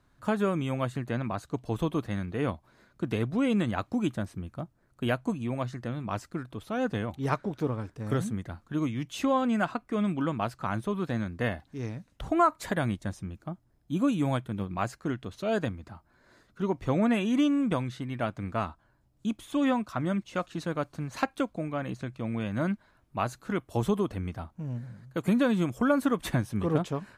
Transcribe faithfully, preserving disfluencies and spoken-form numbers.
백화점 이용하실 때는 마스크 벗어도 되는데요. 그 내부에 있는 약국이 있지 않습니까? 그 약국 이용하실 때는 마스크를 또 써야 돼요. 약국 들어갈 때. 그렇습니다. 그리고 유치원이나 학교는 물론 마스크 안 써도 되는데 예. 통학 차량이 있지 않습니까? 이거 이용할 때도 마스크를 또 써야 됩니다. 그리고 병원의 일 인 병실이라든가 입소형 감염 취약시설 같은 사적 공간에 있을 경우에는 마스크를 벗어도 됩니다. 음. 그러니까 굉장히 지금 혼란스럽지 않습니까? 그렇죠.